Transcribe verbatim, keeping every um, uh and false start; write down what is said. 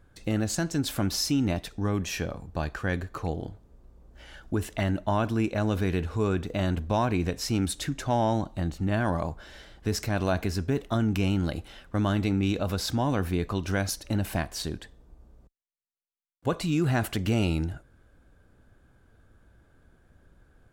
In a sentence from C net Roadshow by Craig Cole. With an oddly elevated hood and body that seems too tall and narrow, this Cadillac is a bit ungainly, reminding me of a smaller vehicle dressed in a fat suit. What do you have to gain